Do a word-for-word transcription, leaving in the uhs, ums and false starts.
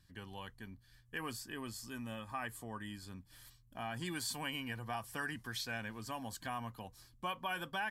good look, and it was it was in the high forties, and uh, he was swinging at about thirty percent. It was almost comical. But by the back